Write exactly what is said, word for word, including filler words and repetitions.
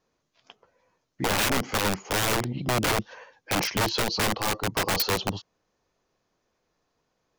Wir haben für den vorliegenden Entschließungsantrag über Rassismus